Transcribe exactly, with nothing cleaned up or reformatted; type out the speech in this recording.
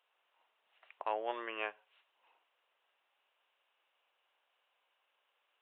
а он меня